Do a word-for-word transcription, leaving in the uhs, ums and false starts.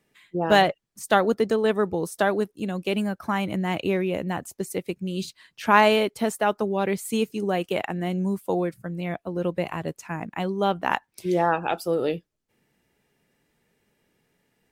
Yeah. But start with the deliverables, start with, you know, getting a client in that area, in that specific niche, try it, test out the water, see if you like it, and then move forward from there a little bit at a time. I love that. Yeah, absolutely.